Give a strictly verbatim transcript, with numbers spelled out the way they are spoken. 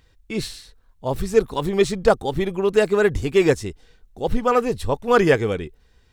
ইস, অফিসের কফি মেশিনটা কফির গুঁড়োতে একেবারে ঢেকে গেছে। কফি বানাতে ঝকমারি একেবারে।